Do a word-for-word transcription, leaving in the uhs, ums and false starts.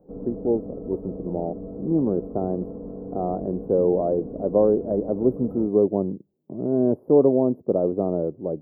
prequels. I've listened to them all numerous times, uh, and so I've I've already I, I've listened to Rogue One uh, sort of once, but I was on a like